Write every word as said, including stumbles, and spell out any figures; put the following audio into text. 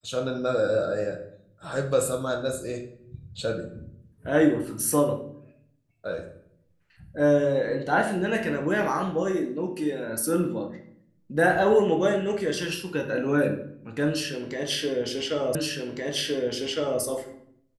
عشان النا- احب اسمع الناس ايه، شادي. ايوه في الصلاة. ايوه. آه، انت عارف ان انا كان ابويا معاه موبايل نوكيا سيلفر. ده اول موبايل نوكيا شاشته كانت الوان، ما كانش ما كانتش شاشه ما كانتش ما كانتش شاشه صفراء.